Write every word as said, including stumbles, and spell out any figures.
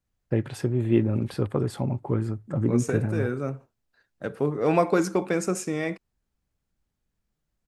Tá aí pra ser vivida, não precisa fazer só uma coisa a vida Com inteira, né? certeza. É por... uma coisa que eu penso assim é